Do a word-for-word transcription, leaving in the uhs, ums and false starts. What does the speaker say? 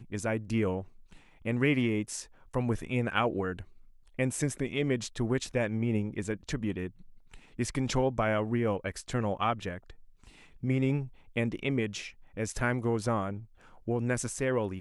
is ideal and radiates from within outward, and since the image to which that meaning is attributed is controlled by a real external object, meaning and image, as time goes on, will necessarily